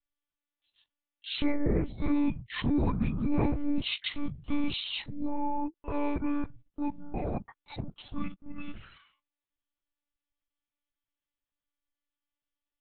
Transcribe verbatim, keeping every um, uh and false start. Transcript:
So the journey levels to this world added but not completely.